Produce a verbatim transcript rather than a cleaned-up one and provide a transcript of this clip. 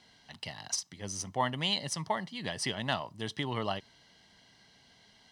podcast because it's important to me. It's important to you guys too. I know there's people who are like,